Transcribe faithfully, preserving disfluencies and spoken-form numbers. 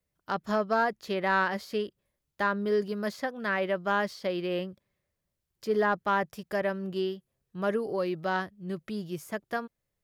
ꯑꯐꯕ ꯆꯦꯔꯥ ꯑꯁꯤ ꯇꯥꯃꯤꯜꯒꯤ ꯃꯁꯛ ꯅꯥꯏꯔꯕ ꯁꯩꯔꯦꯡ ꯆꯤꯂꯄꯊꯤꯀꯔꯝꯒꯤ ꯃꯔꯨꯑꯣꯏꯕ ꯅꯨꯄꯤꯒꯤ ꯁꯛꯇꯝ